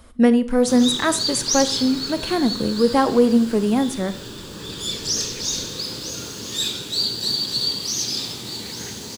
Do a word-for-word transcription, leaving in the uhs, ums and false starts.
Many persons ask this question mechanically without waiting for the answer.